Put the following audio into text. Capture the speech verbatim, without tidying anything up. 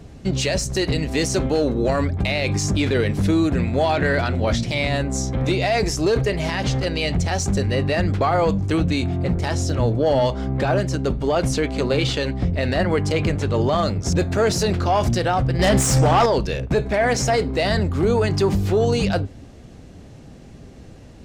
Ingested invisible warm eggs, either in food and water, unwashed hands. The eggs lived and hatched in the intestine. They then burrowed through the intestinal wall, got into the blood circulation, and then were taken to the lungs. The person coughed it up and then swallowed it. The parasite then grew into fully a